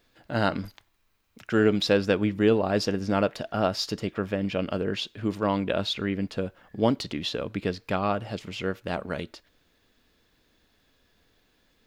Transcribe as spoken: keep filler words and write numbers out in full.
Um, Grudem says that we realize that it is not up to us to take revenge on others who've wronged us or even to want to do so, because God has reserved that right.